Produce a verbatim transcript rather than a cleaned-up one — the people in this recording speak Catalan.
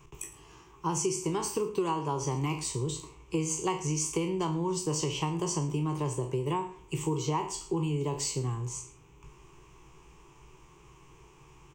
El sistema estructural dels annexos és l'existent de murs de seixanta centímetres de pedra i forjats unidireccionals.